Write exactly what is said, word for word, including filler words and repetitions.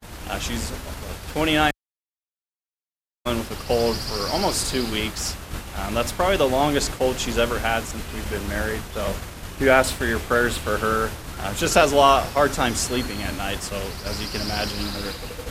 Uh, she's twenty-nine with a cold for almost two weeks. Um, that's probably the longest cold she's ever had since we've been married. So if you ask for your prayers for her, uh, she just has a lot hard time sleeping at night. So as you can imagine, her